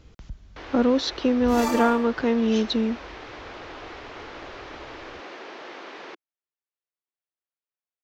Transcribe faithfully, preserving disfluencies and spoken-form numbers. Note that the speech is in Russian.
русские мелодрамы комедии